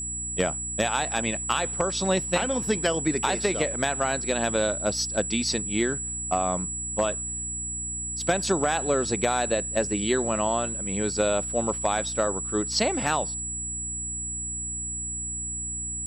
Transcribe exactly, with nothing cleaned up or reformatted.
Yeah. Yeah. I, I mean, I personally think. I don't think that will be the case. I think though. Matt Ryan's going to have a, a, a decent year. Um, but Spencer Rattler is a guy that, as the year went on, I mean, he was a former five-star recruit. Sam Howell's